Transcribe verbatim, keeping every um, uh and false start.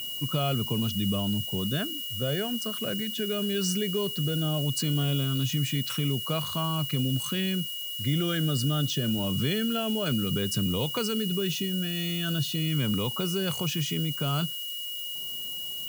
קהל וכל מה שדיברנו קודם, והיום צריך להגיד שגם יש זליגות בין הערוצים האלה, אנשים שהתחילו ככה כמומחים, גילו עם הזמן שהם אוהבים לעמוד, הם לא, בעצם לא כזה מתביישים אנשים, הם לא כזה חוששים מקהל,